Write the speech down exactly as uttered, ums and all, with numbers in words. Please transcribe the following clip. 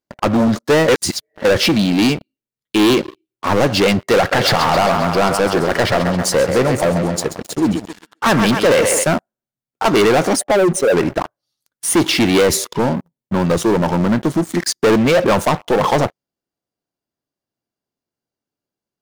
adulte, si spera civili, e alla gente la caciara, la maggioranza della gente la caciara non serve, non fa un buon servizio. Quindi a me interessa avere la trasparenza e la verità. Se ci riesco, non da solo ma col movimento Fuflix, per me abbiamo fatto la cosa